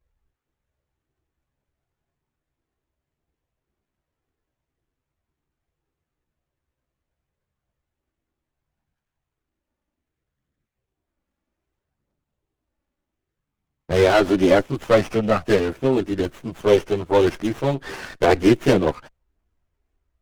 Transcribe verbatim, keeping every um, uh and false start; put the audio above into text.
Naja, also die ersten zwei Stunden nach der Eröffnung und die letzten zwei Stunden vor der Schließung, da geht's ja noch.